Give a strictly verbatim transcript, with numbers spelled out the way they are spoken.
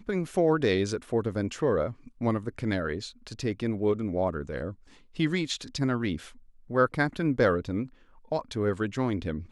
Spending four days at Fuerteventura, one of the Canaries, to take in wood and water there, he reached Tenerife, where Captain Brereton ought to have rejoined him,